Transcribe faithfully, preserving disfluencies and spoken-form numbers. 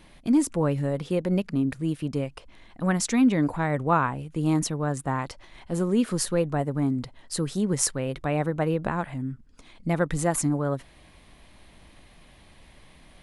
In his boyhood, he had been nicknamed Leafy Dick, and when a stranger inquired why, the answer was that, as a leaf was swayed by the wind, so he was swayed by everybody about him, never possessing a will of